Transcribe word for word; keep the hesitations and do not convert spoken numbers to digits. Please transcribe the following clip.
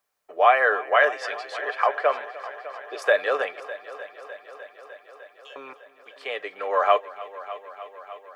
Why are why are these things so serious? How come this, that, and the other thing? We can't ignore how